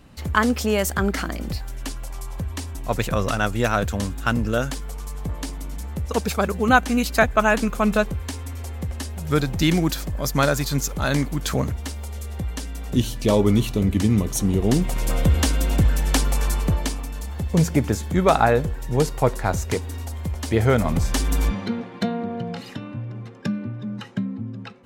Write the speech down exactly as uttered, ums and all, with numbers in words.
Unclear is unkind. Ob ich aus einer Wir-Haltung handle. Ob ich meine Unabhängigkeit behalten konnte. Würde Demut aus meiner Sicht uns allen gut tun. Ich glaube nicht an Gewinnmaximierung. Uns gibt es überall, wo es Podcasts gibt. Wir hören uns.